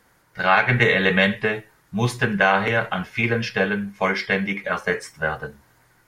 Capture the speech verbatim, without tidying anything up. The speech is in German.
Tragende Elemente mussten daher an vielen Stellen vollständig ersetzt werden.